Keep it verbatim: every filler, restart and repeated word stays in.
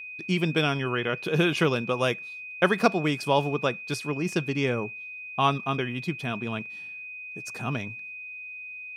even been on your radar, Cherlynn, but like every couple of weeks, Valve would like just release a video on, on their YouTube channel being like, it's coming.